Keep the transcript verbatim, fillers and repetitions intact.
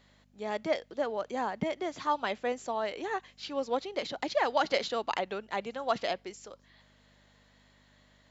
ya that that was ya that that's how my friend saw it. Ya, she was watching that show. Actually, I watched that show, but I don't I didn't watch the episode.